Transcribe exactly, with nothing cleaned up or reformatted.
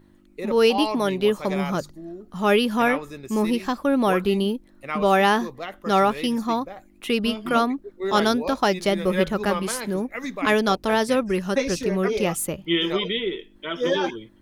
বৈদিক মন্দিৰসমূহত হৰিহৰ, মহিষাসুৰমৰ্দিনী, বৰাহ, নৰসিংহ, ত্ৰিবিক্ৰম, অনন্ত শয্যাত বহি থকা বিষ্ণু আৰু নটৰাজৰ বৃহৎ প্ৰতিমূৰ্তি আছে।